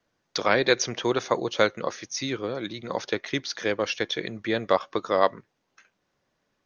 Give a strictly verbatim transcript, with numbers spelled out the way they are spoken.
Drei der zum Tode verurteilten Offiziere liegen auf der Kriegsgräberstätte in Birnbach begraben.